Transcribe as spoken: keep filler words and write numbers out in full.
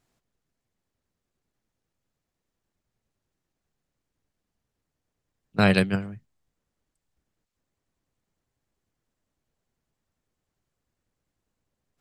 Ah, il a bien joué.